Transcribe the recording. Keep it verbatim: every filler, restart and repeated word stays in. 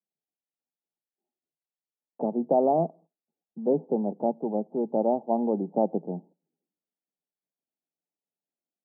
Kapitala beste merkatu batzuetara joango litzateke.